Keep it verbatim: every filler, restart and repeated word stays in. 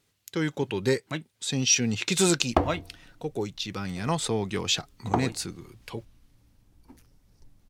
ということで、はい、先週に引き続き、はい、ココ一番屋の創業者宗次と